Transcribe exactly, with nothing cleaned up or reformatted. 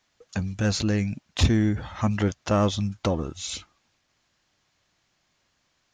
embezzling two hundred thousand dollars.